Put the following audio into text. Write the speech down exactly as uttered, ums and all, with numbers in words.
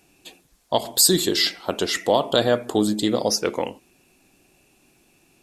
Auch psychisch hatte Sport daher positive Auswirkungen.